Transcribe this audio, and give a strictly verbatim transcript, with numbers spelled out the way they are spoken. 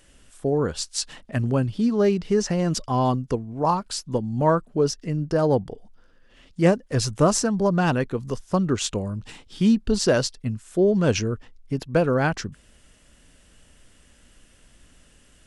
forests, and when he laid his hands on the rocks the mark was indelible. Yet, as thus emblematic of the thunderstorm, he possessed in full measure its better attributes.